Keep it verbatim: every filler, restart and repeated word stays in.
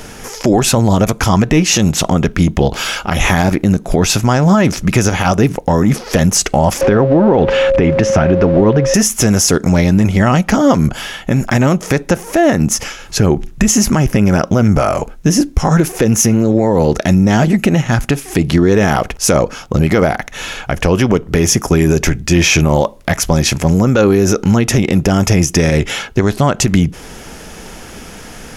force a lot of accommodations onto people. I have in the course of my life because of how they've already fenced off their world. They've decided the world exists in a certain way, and then here I come, and I don't fit the fence. So this is my thing about limbo. This is part of fencing the world, and now you're going to have to figure it out. So let me go back. I've told you what basically the traditional explanation for limbo is. Let me tell you, in Dante's day, there were thought to be